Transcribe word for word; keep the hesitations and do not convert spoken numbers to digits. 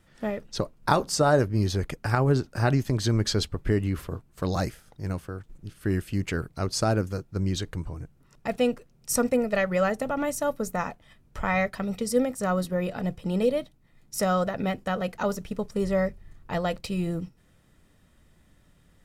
Right. So outside of music, how is how do you think ZoomX has prepared you for, for life, you know, for for your future outside of the, the music component? I think something that I realized about myself was that prior coming to ZoomX, I was very unopinionated. So that meant that, like, I was a people pleaser. I like to